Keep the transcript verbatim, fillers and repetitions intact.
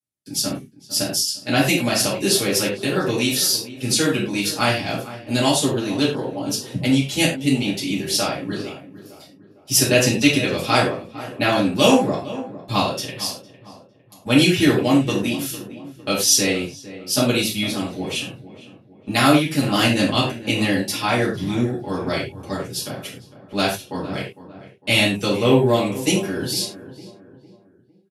in some sense. And I think of myself this way. It's like there are beliefs, conservative beliefs I have, and then also really liberal ones, and you can't pin me to either side, really. He said that's indicative of high rung. Now in low rung politics, when you hear one belief of, say, somebody's views on abortion, now you can line them up in their entire blue or right part of the spectrum, left or right. And the low rung thinkers